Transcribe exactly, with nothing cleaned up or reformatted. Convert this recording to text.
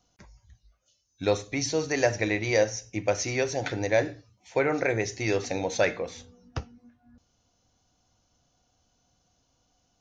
Los pisos de las galerías y pasillos en general fueron revestidos en mosaicos.